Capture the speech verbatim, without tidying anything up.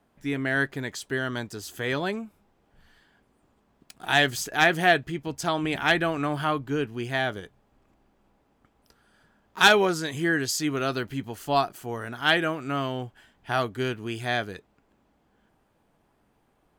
the American experiment is failing. I've I've had people tell me I don't know how good we have it. I wasn't here to see what other people fought for, and I don't know how good we have it.